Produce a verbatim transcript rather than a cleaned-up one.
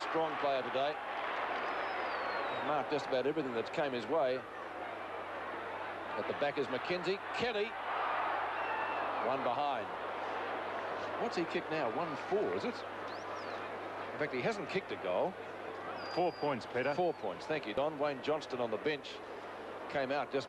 Strong player today. Marked just about everything that came his way. At the back is McKenzie. Kelly. One behind. What's he kicked now? one four, is it? In fact, he hasn't kicked a goal. Four points, Peter. Four points. Thank you, Don. Wayne Johnston on the bench came out just